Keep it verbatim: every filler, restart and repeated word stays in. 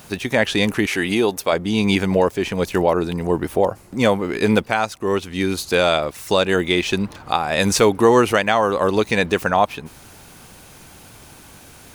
that you can actually increase your yields by being even more efficient with your water than you were before. You know, in the past, growers have used uh, flood irrigation, uh, and so growers right now are, are looking at different options.